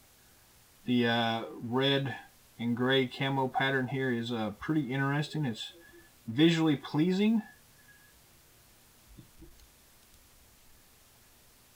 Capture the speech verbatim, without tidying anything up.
The uh, red and gray camo pattern here is uh, pretty interesting. It's visually pleasing.